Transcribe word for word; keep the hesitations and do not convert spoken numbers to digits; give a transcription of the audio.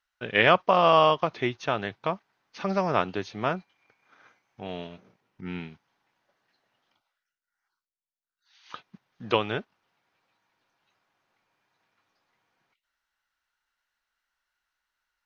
애아빠가 돼 있지 않을까? 상상은 안 되지만, 어, 음, 너는?